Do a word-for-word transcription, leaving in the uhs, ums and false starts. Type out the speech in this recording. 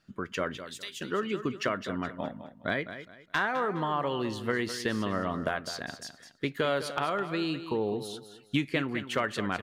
per charging station, or you could charge them at home, right? Our model is very similar on that sense, because our vehicles, you can recharge them at